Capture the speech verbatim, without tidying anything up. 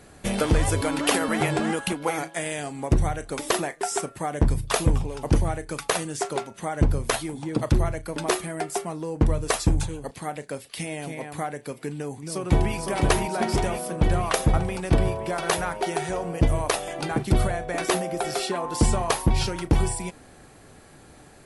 The laser gun carrying the Milky Way. I am a product of flex, a product of clue, a product of Interscope, a product of you, a product of my parents, my little brothers too, a product of Cam, a product of Gnu. So the beat gotta be like stealth and dark. I mean the beat gotta knock your helmet off, knock you crab ass niggas to shell the soft, show you pussy.